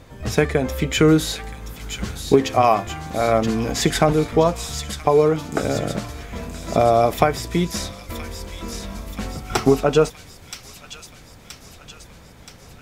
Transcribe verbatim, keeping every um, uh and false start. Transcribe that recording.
Second features, which are um, six hundred watts power, uh, uh, five speeds with adjust